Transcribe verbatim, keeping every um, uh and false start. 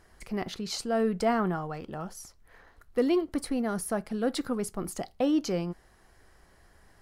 can actually slow down our weight loss. The link between our psychological response to aging